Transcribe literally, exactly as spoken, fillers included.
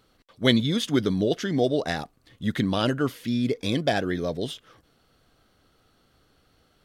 When used with the Moultrie mobile app, you can monitor feed and battery levels,